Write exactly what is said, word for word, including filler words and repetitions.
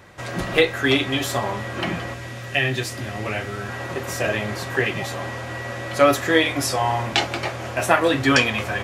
hit create new song, and just, you know, whatever, hit the settings, create new song. So it's creating the song. That's not really doing anything.